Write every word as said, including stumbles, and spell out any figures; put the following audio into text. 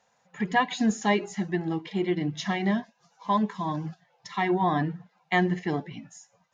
Production sites have been located in China, Hong Kong, Taiwan, and the Philippines.